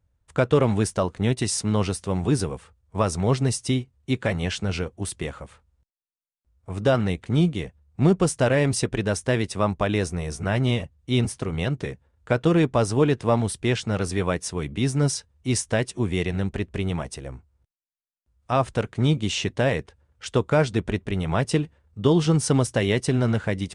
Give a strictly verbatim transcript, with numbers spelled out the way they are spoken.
в котором вы столкнетесь с множеством вызовов, возможностей и, конечно же, успехов. В данной книге мы постараемся предоставить вам полезные знания и инструменты, которые позволят вам успешно развивать свой бизнес и стать уверенным предпринимателем. Автор книги считает, что каждый предприниматель должен самостоятельно находить